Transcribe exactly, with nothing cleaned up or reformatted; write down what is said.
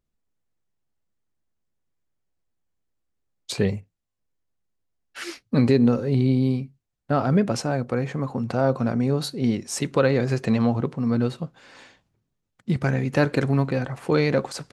Sí, entiendo. Y no, a mí me pasaba que por ahí yo me juntaba con amigos y sí por ahí a veces teníamos grupo numeroso y para evitar que alguno quedara fuera, cosas